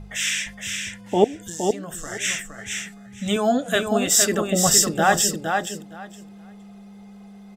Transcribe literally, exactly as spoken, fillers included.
ou Zinofresh. Lyon é conhecida como a cidade